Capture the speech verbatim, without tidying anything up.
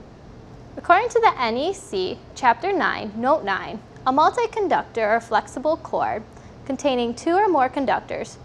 According to the N E C, Chapter nine, Note nine, a multi-conductor or flexible cord containing two or more conductors